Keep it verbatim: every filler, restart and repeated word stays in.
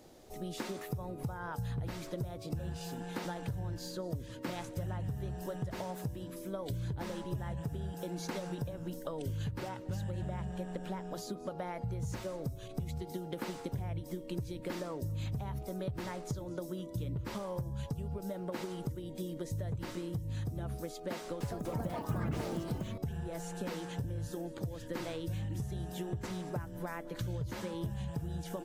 We shit phone vibe, I used imagination like Han Solo, master like Vic with the offbeat flow, a lady like B in stereo. Rap was way back at the plat was super bad disco. Used to do the freak the Patty Duke and Gigolo. After midnights on the weekend, ho, you remember we three D with Study B. Enough respect go to the back on me. P S K, Miz on pause delay. You see Jewel T Rock ride the chords fade. Weeds from